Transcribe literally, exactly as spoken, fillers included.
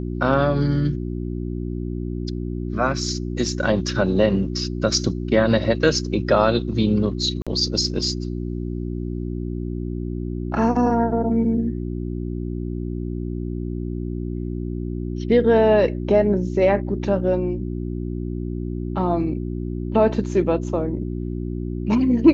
Ähm, was ist ein Talent, das du gerne hättest, egal wie nutzlos es ist? Ähm, ich wäre gerne sehr gut darin, ähm, Leute zu überzeugen.